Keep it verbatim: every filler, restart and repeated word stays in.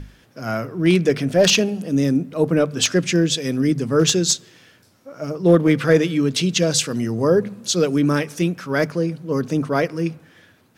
uh, read the confession and then open up the scriptures and read the verses. Uh, Lord, we pray that you would teach us from your word so that we might think correctly, Lord, think rightly.